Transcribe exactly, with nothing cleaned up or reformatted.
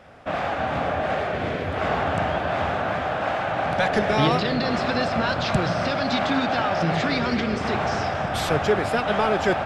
The attendance for this match was seventy-two thousand three hundred six. So, Jim, is that the manager